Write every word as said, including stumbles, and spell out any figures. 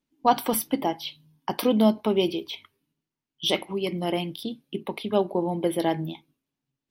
Łatwo spytać, a trudno odpowiedzieć — rzekł jednoręki i pokiwał głową bezradnie.